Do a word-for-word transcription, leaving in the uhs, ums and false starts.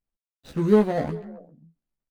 Sluddervogn